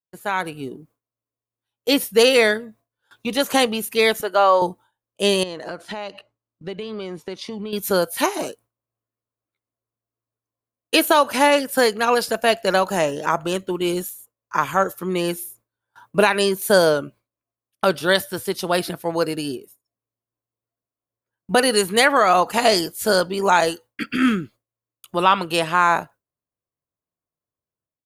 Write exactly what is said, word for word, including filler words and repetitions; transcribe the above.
inside of you. It's there. You just can't be scared to go and attack the demons that you need to attack. It's okay to acknowledge the fact that, okay, I've been through this. I hurt from this. But I need to address the situation for what it is. But it is never okay to be like, well, I'm going to get high